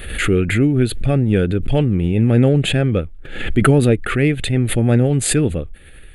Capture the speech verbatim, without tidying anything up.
Shrill drew his poniard upon me in mine own chamber, because I craved him for mine own silver.